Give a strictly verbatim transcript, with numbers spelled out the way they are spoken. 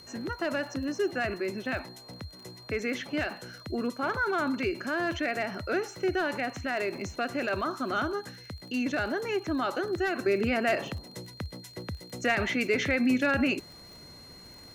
متابعت هزودال bedirem. Ezeşkiya, Avrupa'nın Amerika cereh östidagetlerin ispat elemağınan İran'ın etimadın zerbeliyeler. Cemşid Şemirani